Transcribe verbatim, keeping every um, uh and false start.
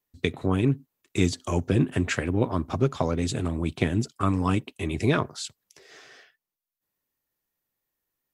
Bitcoin is open and tradable on public holidays and on weekends, unlike anything else.